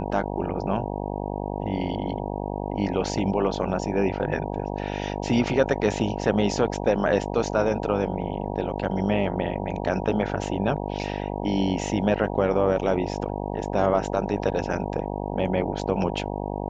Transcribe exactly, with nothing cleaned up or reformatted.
tentáculos, ¿no? Y, y los símbolos son así de diferentes. Sí, fíjate que sí, se me hizo extrema. Esto está dentro de mi, de lo que a mí me, me, me encanta y me fascina. Y sí me recuerdo haberla visto. Está bastante interesante. Me, me gustó mucho.